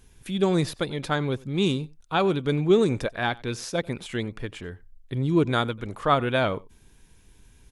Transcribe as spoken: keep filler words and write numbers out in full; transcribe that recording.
If you'd only spent your time with me, I would have been willing to act as second-string pitcher, and you would not have been crowded out.